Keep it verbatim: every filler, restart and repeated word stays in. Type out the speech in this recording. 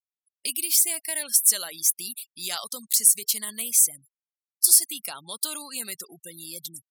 I když si je Karel zcela jistý, já o tom přesvědčena nejsem. Co se týká motoru, je mi to úplně jedno.